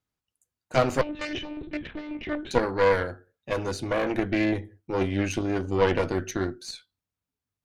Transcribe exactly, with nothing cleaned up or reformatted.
Confrontations between troops are rare, and this Mangabe will usually avoid other troops.